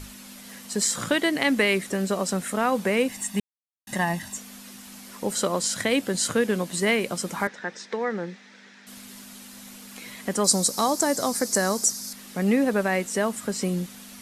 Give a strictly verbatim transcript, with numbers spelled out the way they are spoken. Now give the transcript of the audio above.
Ze schudden en beefden zoals een vrouw beeft die het krijgt. Of zoals schepen schudden op zee als het hard gaat stormen. Het was ons altijd al verteld, maar nu hebben wij het zelf gezien.